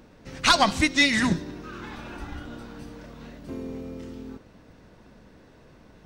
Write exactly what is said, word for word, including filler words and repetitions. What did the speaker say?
How I'm feeding you.